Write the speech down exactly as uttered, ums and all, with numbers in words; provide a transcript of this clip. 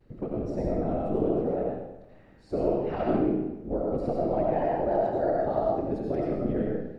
put the same amount of fluid through it. So how do we work with something like that? Well, that's where a positive displacement meter